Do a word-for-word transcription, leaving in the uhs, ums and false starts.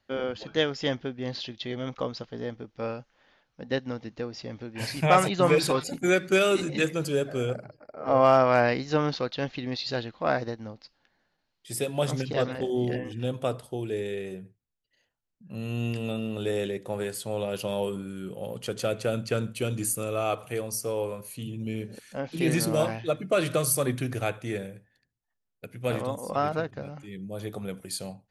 Euh, c'était aussi un peu bien structuré, même comme ça faisait un peu peur. Mais Death Note était aussi un peu bien. Ils, Ah, parlent- ça ils ont même pouvait, ça sorti. faisait peur, Death Note faisait peur. Ouais, ouais, ils ont même sorti un film sur ça, je crois, à Death Note. Tu sais, Je moi, je pense n'aime qu'il y a pas même. il y trop, a- je n'aime pas trop les, hmm, les, les conversions là, genre, euh, on- tu as, tu as, tu as, tu as- tu as un dessin là, après on sort un film. Un Je dis film, souvent, ouais. la plupart du temps, ce sont des trucs ratés, hein. La plupart Ah du temps, ce bon? sont des Ah, trucs d'accord. ratés. Moi, j'ai comme l'impression.